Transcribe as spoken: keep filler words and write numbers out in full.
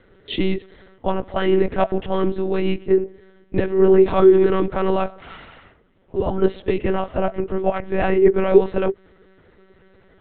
she's on a plane a couple times a week and never really home, and I'm kind of like, well, I'm going to speak enough that I can provide value, but I also don't